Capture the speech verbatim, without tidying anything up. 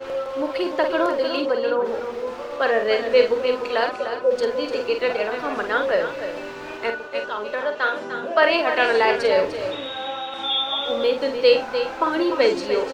मूंखे तकड़ो दिल्ली वञणो हो, पर रेलवे बुकिंग क्लर्क जल्दी टिकट ॾियण खां मना कयो ऐं मूंखे काउंटर तां परे हटण लाइ चयो। उमेदुनि ते पाणी पइजी वियो।